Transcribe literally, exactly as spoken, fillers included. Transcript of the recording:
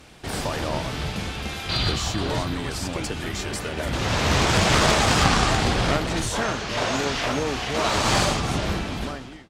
Fight on. The Shu army is more tenacious than ever. I'm concerned that we'll blow